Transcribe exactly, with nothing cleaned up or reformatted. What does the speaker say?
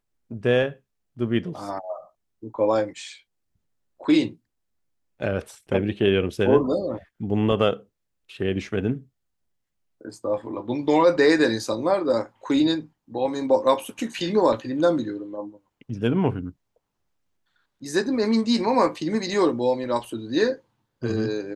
D. The Beatles. Aa, bu kolaymış. Queen. Evet, tebrik ediyorum seni. Doğru değil mi? Bununla da şeye düşmedin. Estağfurullah. Bunu normalde D der insanlar da Queen'in Bohemian Rhapsody filmi var. Filmden biliyorum ben bunu. İzledin mi o filmi? İzledim mi emin değilim ama filmi biliyorum Bohemian Rhapsody diye. Hı hı. Ee,